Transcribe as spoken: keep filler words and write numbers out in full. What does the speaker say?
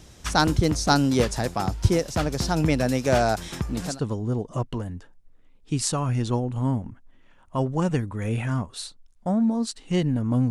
三天三夜才把贴上那个上面的那个，你看。Of a little upland, he saw his old home, a weather gray house, almost hidden among